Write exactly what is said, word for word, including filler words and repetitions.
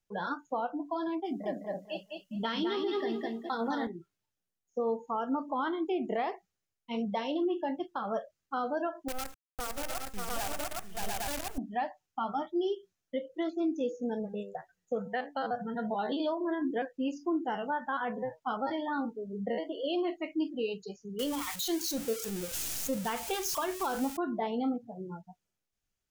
కూడా ఫార్మకాన్ అంటే drug dynamic అంటే పవర్ అండి. సో ఫార్మకాన్ అంటే డ్రగ్ అండ్ డైనమిక్ అంటే power. Power of watt power of drug power ని రిప్రజెంట్ చేస్తుంది అన్నమాట. సో డ్రగ్ పవర్ మన బాడీలో మనం డ్రగ్ తీసుకున్న తర్వాత ఆ డ్రగ్ పవర్ ఎలా ఉంటుంది, డ్రగ్ ఏం ఎఫెక్ట్ ని క్రియేట్ చేసింది, ఏం యాక్షన్స్ చూపిస్తుంది. సో దట్ ఈస్ కాల్డ్ ఫార్మకోడైనమిక్ అన్నమాట.